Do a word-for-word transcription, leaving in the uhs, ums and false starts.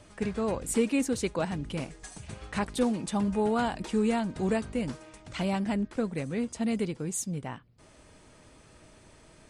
그리고 세계 소식과 함께 각종 정보와 교양, 오락 등 다양한 프로그램을 전해드리고 있습니다.